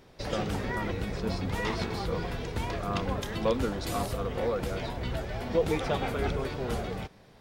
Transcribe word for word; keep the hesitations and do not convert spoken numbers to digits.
On, on a consistent basis, so um, love the response out of all our guys. What will you tell the players going forward?